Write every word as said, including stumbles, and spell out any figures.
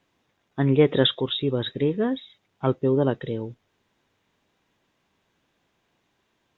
En lletres cursives gregues, al peu de la creu.